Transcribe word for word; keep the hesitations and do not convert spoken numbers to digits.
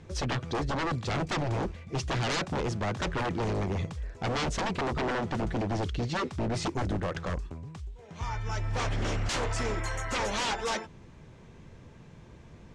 से डॉक्टर्स जिन्हें वो जानते नहीं इश्तिहारात में इस बात का क्रेडिट लेने लगे हैं। अरमान सनी के मुकम्मल इंटरव्यू के लिए विजिट कीजिए B B C Urdu dot com.